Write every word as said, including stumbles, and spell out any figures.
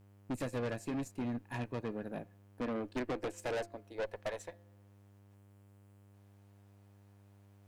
Mis aseveraciones tienen algo de verdad, pero quiero contestarlas contigo, ¿te parece?